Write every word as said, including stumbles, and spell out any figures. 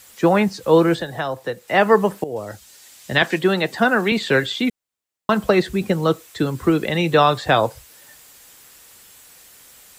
joints, odors, and health than ever before. And after doing a ton of research, she found one place we can look to improve any dog's health.